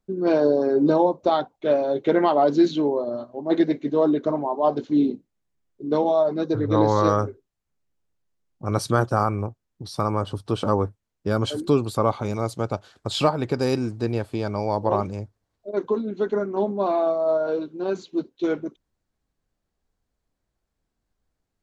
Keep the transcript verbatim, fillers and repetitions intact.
آه، اللي هو بتاع ك- كريم عبد العزيز و- وماجد الكدواني اللي كانوا مع بعض فيه، اللي هو نادي اللي الرجال هو السري. انا سمعت عنه بس انا ما شفتوش قوي. يعني ما شفتوش بصراحة، يعني انا سمعت. ما تشرح لي كده ايه الدنيا فيه، يعني هو عبارة عن ايه؟ كل الفكرة إن هم ناس بت...